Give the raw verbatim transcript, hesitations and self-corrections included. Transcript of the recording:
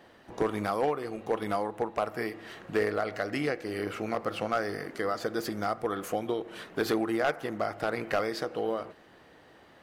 coordinadores, un coordinador por parte de la alcaldía, que es una persona de, que va a ser designada por el Fondo de Seguridad, quien va a estar en cabeza toda